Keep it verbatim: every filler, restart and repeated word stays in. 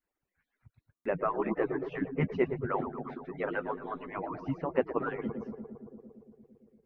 La parole est à Monsieur Étienne Blanc pour soutenir l'amendement numéro six cent quatre-vingt-huit.